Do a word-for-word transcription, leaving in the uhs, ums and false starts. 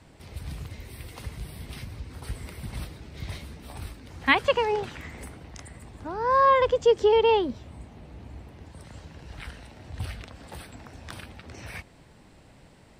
Hi, Chicory. Oh, look at you, cutie.